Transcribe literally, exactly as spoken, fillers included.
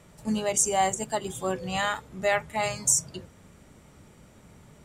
Universidades de California, Berkeley y